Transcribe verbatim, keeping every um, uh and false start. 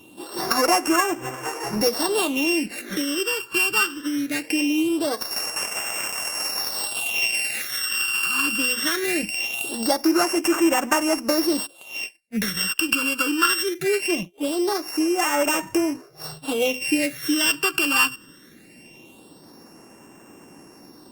Ahora yo. Déjame a mí. Mira, Sebas, mira qué lindo. Ay, déjame. Ya te lo has hecho girar varias veces. ¿Verás que yo le doy más empuje? Bueno, sí, ahora tú. A ver si es cierto que le has...